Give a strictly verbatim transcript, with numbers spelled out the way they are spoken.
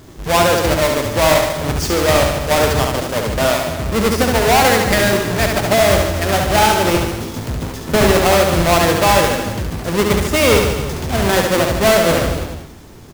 Water is going to overflow and it's too low. Water is not going to fill the barrel. Use a simple watering can, connect the hose, and let gravity fill your hose and water your volume. As you can see, a nice little flow here.